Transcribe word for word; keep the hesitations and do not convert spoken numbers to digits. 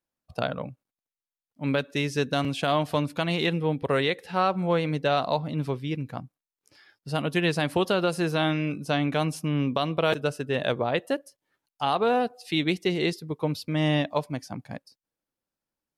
Abteilung. Und mit diese dann schauen von, kann ich irgendwo ein Projekt haben, wo ich mich da auch involvieren kann. Das hat natürlich seinen Vorteil, dass er seinen, seinen ganzen Bandbreite, dass er der erweitert. Aber viel wichtiger ist, du bekommst mehr Aufmerksamkeit.